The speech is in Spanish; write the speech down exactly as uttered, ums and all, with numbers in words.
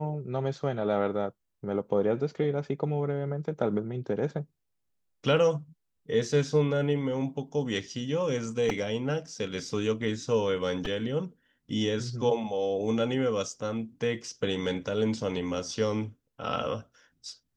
no me suena, la verdad. ¿Me lo podrías describir así como brevemente? Tal vez me interese. Claro, ese es un anime un poco viejillo, es de Gainax, el estudio que hizo Evangelion, y es Ujú. como un anime bastante experimental en su animación. Ah,